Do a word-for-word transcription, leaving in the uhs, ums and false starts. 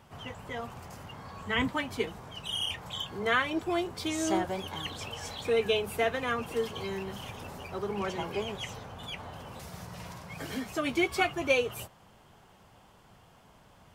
Sit still. nine point two. nine point two. Seven ounces. So they gained seven ounces in a little more than ten days. So we did check the dates.